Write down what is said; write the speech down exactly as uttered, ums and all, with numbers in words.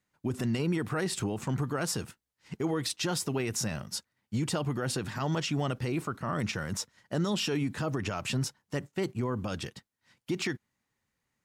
with the Name Your Price tool from Progressive. It works just the way it sounds. You tell Progressive how much you want to pay for car insurance, and they'll show you coverage options that fit your budget. Get your